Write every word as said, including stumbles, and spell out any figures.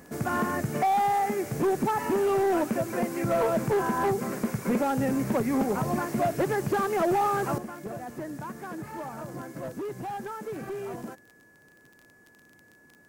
Bad hey, super blue. We gunning for you. If it's jam you want, you're getting back and forth. We turn on the heat.